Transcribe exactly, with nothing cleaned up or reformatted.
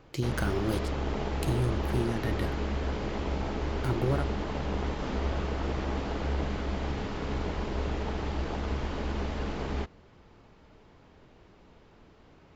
tye ka ngwec ki yomcwiny adada agura